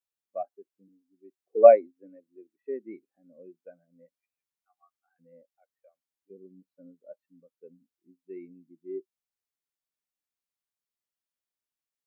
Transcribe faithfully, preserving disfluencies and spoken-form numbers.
bahsettiğimiz gibi kolay izlenebilir bir şey değil. Hani o yüzden hani hani akşam yorulmuşsanız açın bakın, izleyin gibi